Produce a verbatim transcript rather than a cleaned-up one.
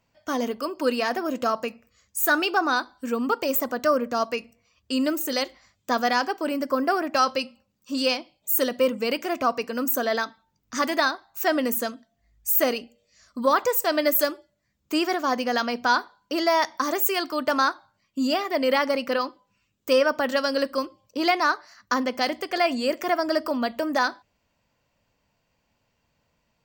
பலருக்கும் புரியாத ஒரு டாபிக், சமீபமா ரொம்ப பேசப்பட்ட ஒரு டாபிக், இன்னும் சிலர் தவறாக புரிந்து கொண்ட ஒரு டாபிக், ஏன் சில பேர் வெறுக்கிற டாபிக்னும் சொல்லலாம். அதுதான் ஃபெமினிசம். சரி, வாட் இஸ் ஃபெமினிசம்? தீவிரவாதிகள் அமைப்பா இல்ல அரசியல் கூட்டமா? ஏன் அதை நிராகரிக்கிறோம்? தேவைப்படுறவங்களுக்கும் இல்லனா அந்த கருத்துக்களை ஏற்கிறவங்களுக்கும் மட்டும்தான்